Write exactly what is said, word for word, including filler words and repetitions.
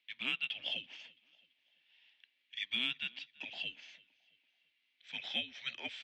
عبادة الخوف. عبادة الخوف. فالخوف من أف